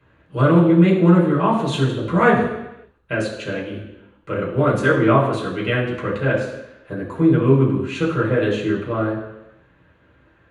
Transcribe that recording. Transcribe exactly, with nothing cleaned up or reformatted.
Why don't you make one of your officers the private? Asked Shaggy. But at once every officer began to protest, and the Queen of Oogaboo shook her head as she replied,